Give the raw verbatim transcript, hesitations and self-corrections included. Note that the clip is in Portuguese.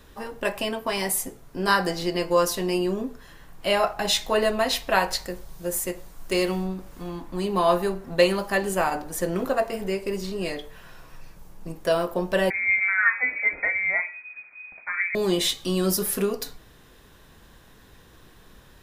Para quem não conhece nada de negócio nenhum, é a escolha mais prática, você ter um, um, um imóvel bem localizado. Você nunca vai perder aquele dinheiro. Então eu compraria uns em usufruto,